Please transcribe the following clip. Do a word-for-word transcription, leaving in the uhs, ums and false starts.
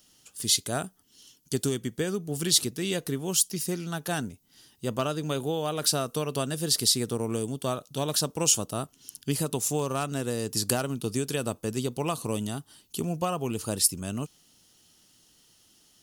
φυσικά και του επίπεδου που βρίσκεται ή ακριβώς τι θέλει να κάνει. Για παράδειγμα, εγώ άλλαξα, τώρα το ανέφερες και εσύ για το ρολόι μου, το, το άλλαξα πρόσφατα. Είχα το Forerunner της Garmin το δύο τριάντα πέντε για πολλά χρόνια και ήμουν πάρα πολύ ευχαριστημένος.